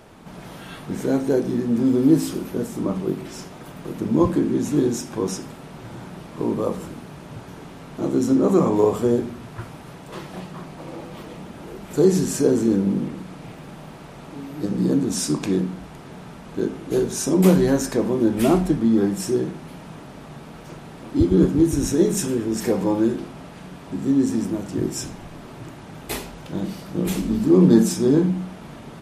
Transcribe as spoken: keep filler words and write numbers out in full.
Without that, you didn't do the mitzvah. That's the machlokes. But the mokiv is this posuk. Now there's another halacha. Taisus says in in the end of Sukkot that if somebody has kavanah not to be yotzeh, even if mitzvah ain't tzarich is kavanah, the din is he's not yotzeh. Right? Now, if you do a mitzvah,